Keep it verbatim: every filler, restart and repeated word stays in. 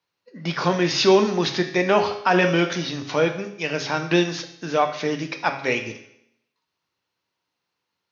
Die Kommission musste dennoch alle möglichen Folgen ihres Handelns sorgfältig abwägen.